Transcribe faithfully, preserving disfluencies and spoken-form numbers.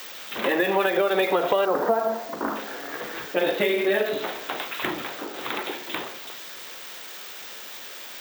And then when I go to make my final cut, I'm going to take this